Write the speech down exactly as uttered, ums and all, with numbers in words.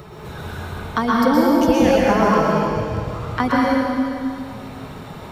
I don't care about it. I don't